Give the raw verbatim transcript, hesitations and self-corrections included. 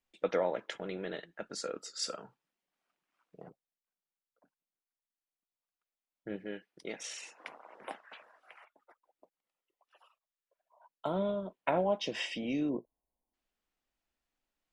but they're all like twenty minute episodes. So yeah. Mm-hmm. Yes. Uh, I watch a few.